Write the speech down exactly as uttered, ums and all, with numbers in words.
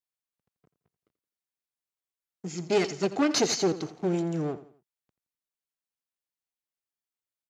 сбер закончи всю эту хуйню